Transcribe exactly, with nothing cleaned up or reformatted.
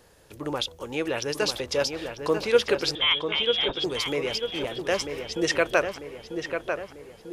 brumas o nieblas de estas fechas, con tiros que presentan nubes medias y altas, sin descartar, sin descartar.